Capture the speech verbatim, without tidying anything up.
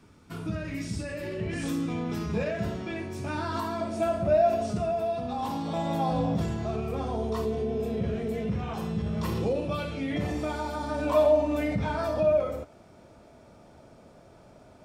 Places, there have been times I felt so all alone. Oh, but in my lonely hour